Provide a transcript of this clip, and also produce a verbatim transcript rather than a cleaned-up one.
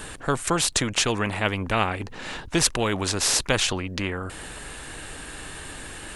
her first two children having died. This boy was especially dear.